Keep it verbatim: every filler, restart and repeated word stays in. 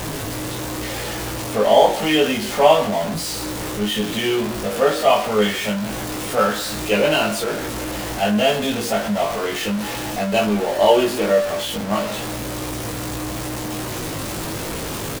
For all three of these problems, we should do the first operation first, get an answer, and then do the second operation, and then we will always get our question right.